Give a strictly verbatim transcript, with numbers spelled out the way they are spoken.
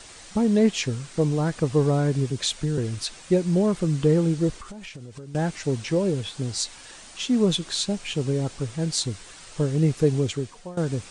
by nature from lack of variety of experience, yet more from daily repression of her natural joyousness, she was exceptionally apprehensive where anything was required of